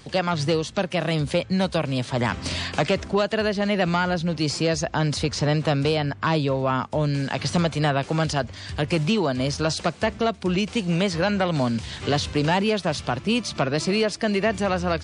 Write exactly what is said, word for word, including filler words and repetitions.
Invoquem els déus perquè Renfe no torni a fallar. Aquest quatre de gener de males notícies ens fixarem també en Iowa, on aquesta matinada ha començat el que diuen és l'espectacle polític més gran del món, les primàries dels partits per decidir els candidats a les eleccions